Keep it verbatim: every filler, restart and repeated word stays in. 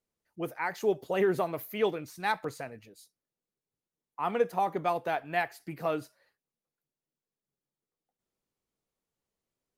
with actual players on the field and snap percentages. I'm going to talk about that next because